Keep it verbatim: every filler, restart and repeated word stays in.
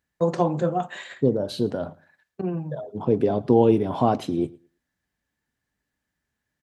沟通，对吧？是的，是的，嗯。会比较多一点话题。